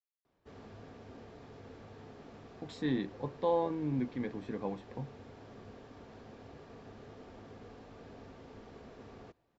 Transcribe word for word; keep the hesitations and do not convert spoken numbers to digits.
혹시 어떤 느낌의 도시를 가고 싶어?